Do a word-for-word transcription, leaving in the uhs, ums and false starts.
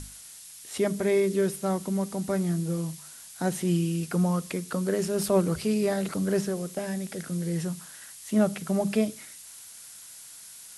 Siempre yo he estado como acompañando así como que el Congreso de Zoología, el Congreso de Botánica, el Congreso, sino que como que